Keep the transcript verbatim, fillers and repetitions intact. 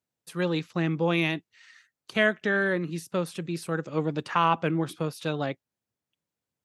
It's really flamboyant character, and he's supposed to be sort of over the top, and we're supposed to like